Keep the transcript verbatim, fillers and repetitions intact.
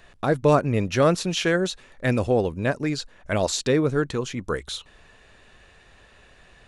I've bought in Johnson shares and the whole of Netley's, and I'll stay with her till she breaks.